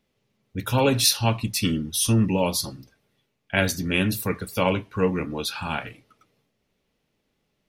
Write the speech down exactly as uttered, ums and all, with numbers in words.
The college's hockey team soon blossomed, as demand for a Catholic program was high.